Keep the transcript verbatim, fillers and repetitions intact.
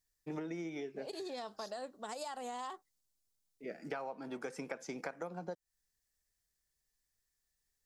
beli gitu. Iya, padahal bayar ya. Ya, jawabnya juga singkat-singkat dong kata.